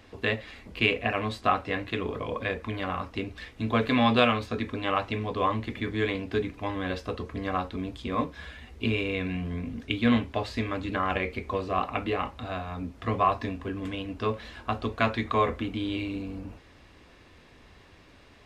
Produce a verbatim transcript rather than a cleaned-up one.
che erano stati anche loro eh, pugnalati. In qualche modo erano stati pugnalati in modo anche più violento di come era stato pugnalato Mikio, e, e io non posso immaginare che cosa abbia eh, provato in quel momento. Ha toccato i corpi di...